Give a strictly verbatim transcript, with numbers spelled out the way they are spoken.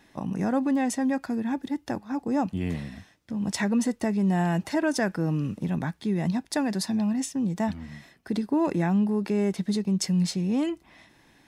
어, 뭐 여러 분야에서 협력하기로 합의를 했다고 하고요. 예. 또 뭐 자금 세탁이나 테러 자금 이런 막기 위한 협정에도 서명을 했습니다. 음. 그리고 양국의 대표적인 증시인